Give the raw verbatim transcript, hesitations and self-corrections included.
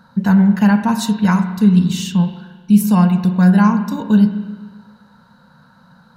presentano un carapace piatto e liscio, di solito quadrato o rettangolare.